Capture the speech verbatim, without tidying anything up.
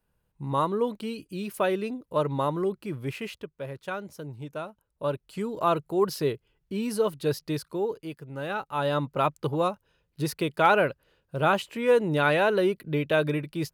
मामलों की ई फ़ाइलिंग और मामलों की विशिष्ट पहचान संहिता और क्यूआर कोड से ईज़ ऑफ़ जस्टिस को एक नया आयाम प्राप्त हुआ, जिसके कारण राष्ट्रीय न्यायालयिक डेटा ग्रिड की